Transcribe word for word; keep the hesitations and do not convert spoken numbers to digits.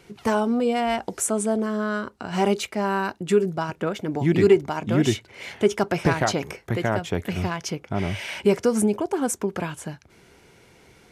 Tam je obsazená herečka Judith Bardoš, nebo Judith, Judith Bardoš, Judith. teďka Pecháček. Pechák, Pecháček. Teďka Pecháček. Ano. Jak to vzniklo, tahle spolupráce?